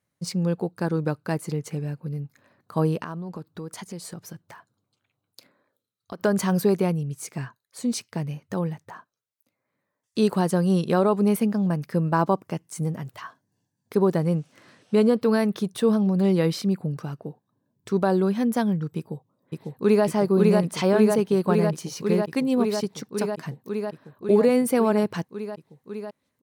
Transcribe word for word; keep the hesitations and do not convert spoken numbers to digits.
식물 꽃가루 몇 가지를 제외하고는 거의 아무것도 찾을 수 없었다. 어떤 장소에 대한 이미지가 순식간에 떠올랐다. 이 과정이 여러분의 생각만큼 마법 같지는 않다. 그보다는 몇 년 동안 기초학문을 열심히 공부하고 두 발로 현장을 누비고 우리가 살고 우리가 있는 자연세계에 관한 우리가, 지식을 우리가, 끊임없이 우리가, 축적한 우리가, 우리가, 오랜 세월의 밭